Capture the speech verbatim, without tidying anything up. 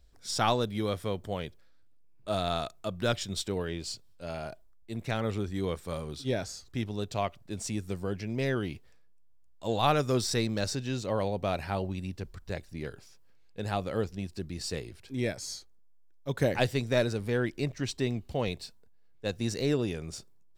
solid U F O point, uh, abduction stories, uh, encounters with U F Os. Yes. People that talk and see the Virgin Mary. A lot of those same messages are all about how we need to protect the earth and how the earth needs to be saved. Yes. Okay. I think that is a very interesting point that these aliens